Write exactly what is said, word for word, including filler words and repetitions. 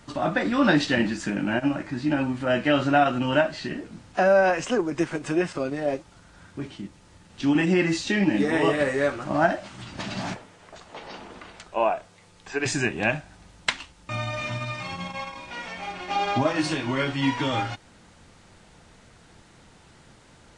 But I bet you're no stranger to it, man, like, because, you know, with uh, Girls Aloud and all that shit. Uh, it's a little bit different to this one, yeah. Wicked. Do you want to hear this tune then? Yeah, yeah, yeah, man. Alright? Alright, so this is it, yeah? What is it, wherever you go?